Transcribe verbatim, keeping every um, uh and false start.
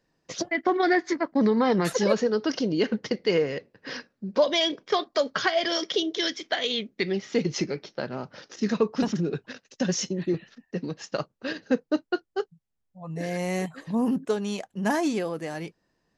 それ友達がこの前待ち合わせの時にやってて、ごめん、ちょっと帰る、緊急事態ってメッセージが来たら、違う靴、写真に写ってました。もうね、本当にないようであり